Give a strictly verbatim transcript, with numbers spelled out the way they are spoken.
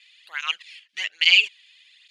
Brown that may